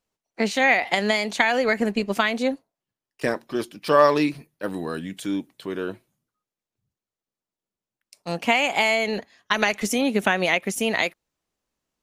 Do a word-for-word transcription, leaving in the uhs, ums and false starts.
For sure. And then Charlie, where can the people find you? Camp Crystal Charlie, everywhere. YouTube, Twitter. Okay. And I'm iChristine. You can find me iChristine. I